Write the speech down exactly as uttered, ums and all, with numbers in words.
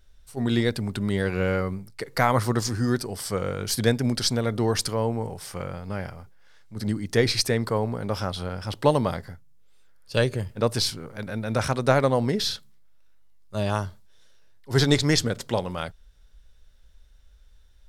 formuleert. Er moeten meer uh, k- kamers worden verhuurd of uh, studenten moeten sneller doorstromen. Of uh, nou ja, er moet een nieuw I T-systeem komen en dan gaan ze, gaan ze plannen maken. Zeker. En, dat is, en, en, en daar gaat het daar dan al mis? Nou ja. Of is er niks mis met plannen maken?